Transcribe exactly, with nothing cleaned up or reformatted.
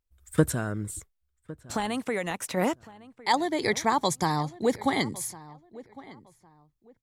For terms. For terms. Planning for your next trip? Elevate your travel style with Quince.